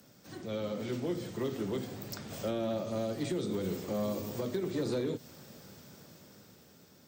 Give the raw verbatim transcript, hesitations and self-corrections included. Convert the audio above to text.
Э, любовь, кровь, любовь. Э, э, еще раз говорю. Э, во-первых, я зарек